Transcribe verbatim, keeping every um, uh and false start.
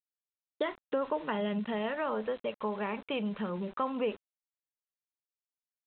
Chắc tôi cũng phải làm thế rồi, tôi sẽ cố gắng tìm thử một công việc